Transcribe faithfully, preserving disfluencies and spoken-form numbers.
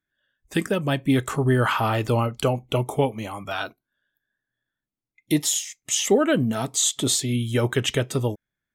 I think that might be a career high, though. Don't don't quote me on that. It's sort of nuts to see Jokic get to the